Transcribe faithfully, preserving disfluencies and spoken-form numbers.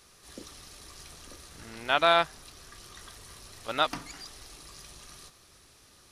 Nada. Open up.